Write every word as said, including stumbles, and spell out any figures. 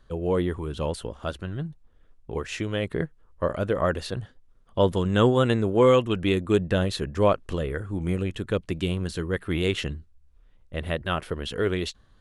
a warrior who is also a husbandman, or shoemaker, or other artisan, although no one in the world would be a good dice or draught player who merely took up the game as a recreation, and had not from his earliest